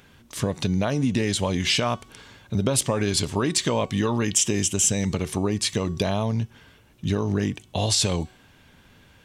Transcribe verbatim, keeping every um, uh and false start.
for up to ninety days while you shop. And the best part is if rates go up, your rate stays the same. But if rates go down, your rate also